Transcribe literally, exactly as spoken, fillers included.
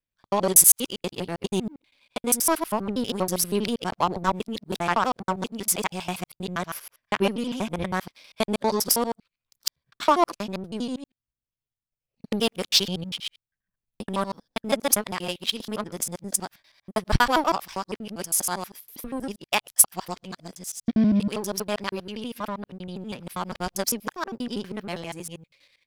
all those ski in and so for me it was really like one now with me with I thought now with me say I have enough I really have enough and also how can we get the change you know and then there's something I actually me on this but the power of living with yourself through the acts of walking like this it was also really fun meaning and fun about the even America is in